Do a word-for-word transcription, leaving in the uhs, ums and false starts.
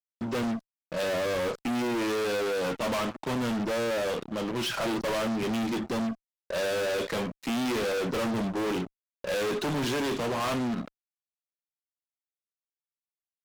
جدا. آه في آه طبعا كونان ده ملهوش حل طبعا، جميل جدا. آه كان في آه دراجون بول، آه توم وجيري طبعا